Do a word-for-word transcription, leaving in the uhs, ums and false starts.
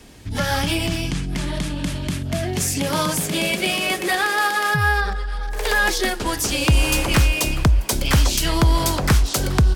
Твоих слез не видно в нашем пути. Ищу